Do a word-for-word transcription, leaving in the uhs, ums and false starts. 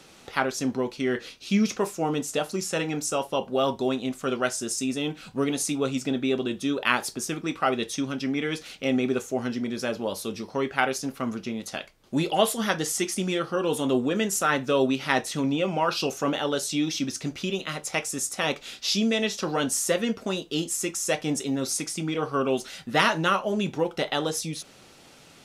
Patterson broke here. Huge performance, definitely setting himself up well going in for the rest of the season. We're going to see what he's going to be able to do at specifically probably the two hundred meters and maybe the four hundred meters as well. So Ja'Cory Patterson from Virginia Tech. We also have the sixty meter hurdles. On the women's side, though, we had Tonia Marshall from L S U. She was competing at Texas Tech. She managed to run seven point eight six seconds in those sixty meter hurdles. That not only broke the L S U's